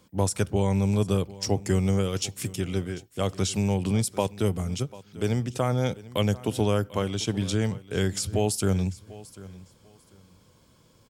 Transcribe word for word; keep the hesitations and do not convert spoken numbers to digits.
basketbol anlamında da çok yönlü ve açık fikirli bir yaklaşımın olduğunu ispatlıyor bence. Benim bir tane anekdot olarak paylaşabileceğim Erik Spoelstra'nın